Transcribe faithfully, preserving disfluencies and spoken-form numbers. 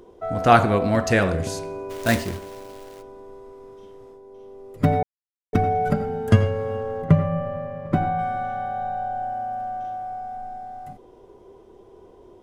We'll talk about more tailors. Thank you.